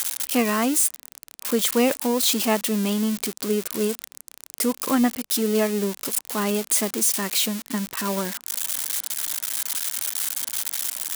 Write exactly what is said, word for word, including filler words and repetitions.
Her eyes, which were all she had remaining to plead with, took on a peculiar look of quiet satisfaction and power.